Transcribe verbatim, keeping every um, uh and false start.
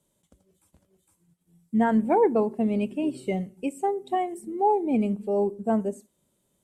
Nonverbal communication is sometimes more meaningful than the